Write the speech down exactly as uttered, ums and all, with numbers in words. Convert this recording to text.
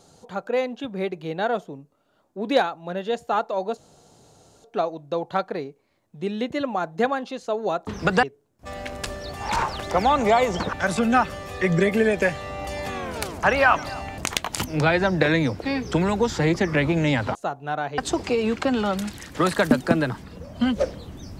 ठाकरे यांची भेट घेणार असून उद्या म्हणजे सात ऑगस्टला उद्धव ठाकरे दिल्लीतील माध्यमांशी संवाद साधतील। कम ऑन गाइस, अरे सुन ना, एक ब्रेक ले लेते हैं। अरे आप guys, I am telling you, तुम लोगों को सही से ट्रैकिंग नहीं आता। साधणार आहे। It's okay, you can learn। रोज का ढक्कन देना।